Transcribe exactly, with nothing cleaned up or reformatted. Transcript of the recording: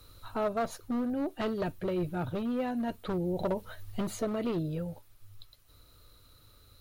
Havas unu el la plej varia naturo en Somalio.